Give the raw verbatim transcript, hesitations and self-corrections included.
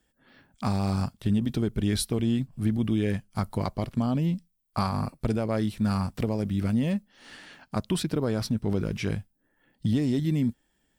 a tie nebytové priestory vybuduje ako apartmány a predáva ich na trvalé bývanie. A tu si treba jasne povedať, že je jediným